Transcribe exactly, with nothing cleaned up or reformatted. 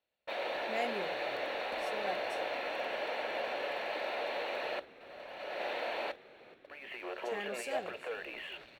Menu. Select. Channel seven.